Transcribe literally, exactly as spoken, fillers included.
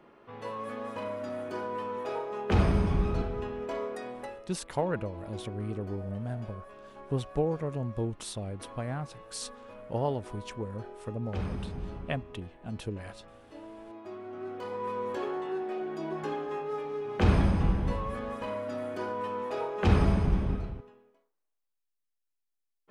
This corridor, as the reader will remember, was bordered on both sides by attics, all of which were, for the moment, empty and to let.